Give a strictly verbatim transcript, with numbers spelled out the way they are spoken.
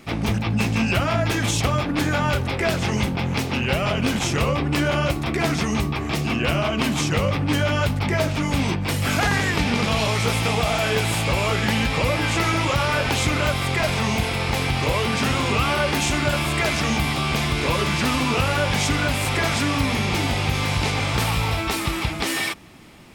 Путники, я ни в чем не откажу, я ни в чем не откажу, я ни в чем не откажу. Эй, множество историй, коль желаешь, расскажу, коль желаешь, расскажу, коль желаешь, расскажу.